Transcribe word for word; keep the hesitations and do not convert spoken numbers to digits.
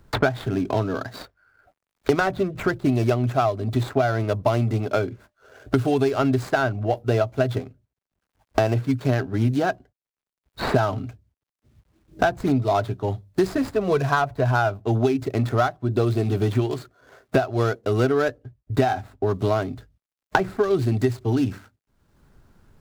especially onerous. Imagine tricking a young child into swearing a binding oath before they understand what they are pledging. And if you can't read yet, sound. That seemed logical. The system would have to have a way to interact with those individuals that were illiterate, deaf, or blind. I froze in disbelief.